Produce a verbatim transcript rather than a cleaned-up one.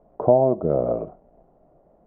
Call girl.